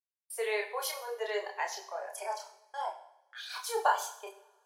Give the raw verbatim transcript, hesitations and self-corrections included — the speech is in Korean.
를 보신 분들은 아실 거예요. 제가 정말 아주 맛있게